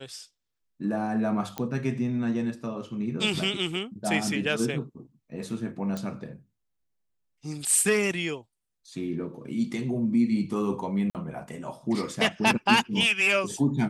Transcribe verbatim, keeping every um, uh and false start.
Es. La, la mascota que tienen allá en Estados Unidos, Ujú, la que ujú. Sí, sí, y ya todo sé. eso, pues, eso se pone a sartén. ¿En serio? Sí, loco. Y tengo un vídeo y todo comiéndomela, te lo juro. O sea, fue ¡Ay, riquísimo. Dios! Escúchame,